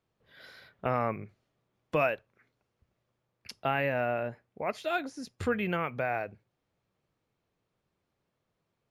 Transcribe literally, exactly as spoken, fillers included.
Um, but I uh, Watch Dogs is pretty not bad.